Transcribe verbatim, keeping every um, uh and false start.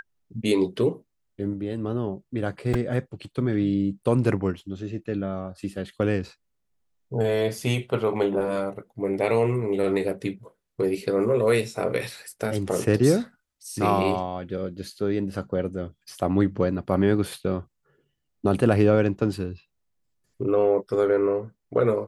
Bien, ¿y tú? Bien, bien, mano. Mira que hace poquito me vi Thunderbolts. No sé si te la, si sabes cuál es. Eh, sí, pero me la recomendaron en lo negativo. Me dijeron, no lo vayas a ver, está ¿En serio? espantosa. Sí, No, yo, yo estoy en desacuerdo. Está muy buena. Para mí me gustó. ¿No te la has ido a ver entonces? no, todavía no. Bueno,